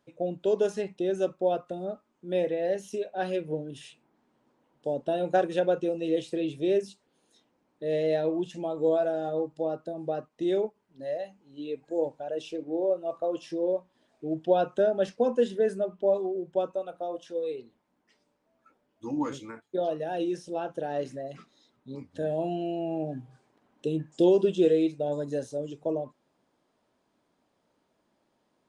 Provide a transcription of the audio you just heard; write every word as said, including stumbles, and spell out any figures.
Com toda certeza, Poatan merece a revanche. Poatan é um cara que já bateu nele as três vezes. É, a última agora o Poatan bateu, né? E, pô, o cara chegou, nocauteou o Poatan, mas quantas vezes o Poatan nocauteou ele? Duas, né? Tem que olhar isso lá atrás, né? Então, tem todo o direito da organização de colocar